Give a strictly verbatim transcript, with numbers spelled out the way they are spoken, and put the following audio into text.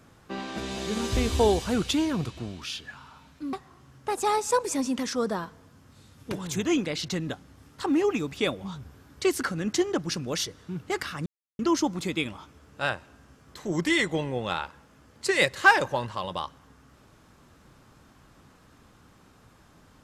原来背后还有这样的故事啊！嗯，大家相不相信他说的？我觉得应该是真的，他没有理由骗我。这次可能真的不是魔使，连卡尼都说不确定了。哎，土地公公啊，这也太荒唐了吧！